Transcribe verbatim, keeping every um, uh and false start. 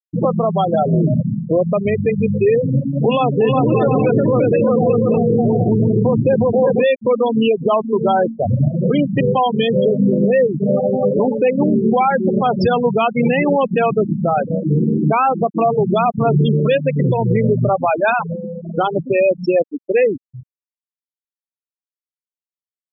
para trabalhar ali. Então também tem que ter o lazer. Você for ver economia de Alto Garça, principalmente esse mês, não tem um quarto para ser alugado em nenhum hotel da cidade. Casa para alugar para as empresas que estão vindo trabalhar, já no P S F três,